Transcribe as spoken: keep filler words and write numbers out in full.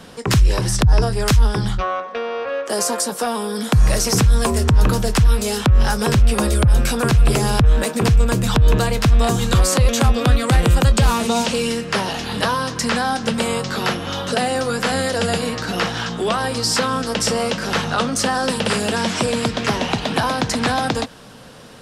You have a style of your own. The saxophone, guess you sound like the talk of the town, yeah. I'ma like you when you run, come around, yeah. Make me move, make me whole body bubble. You know, say you're trouble when you're ready for the double. Hit that, knocking out the nickel. Play with it a little. Why you so not tickle? I'm telling you to hit that, knocking out the